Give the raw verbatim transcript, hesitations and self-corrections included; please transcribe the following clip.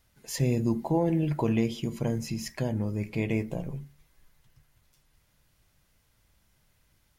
Se educó en el Colegio Franciscano de Querétaro.